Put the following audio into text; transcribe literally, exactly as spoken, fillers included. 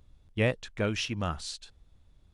Yet go she must.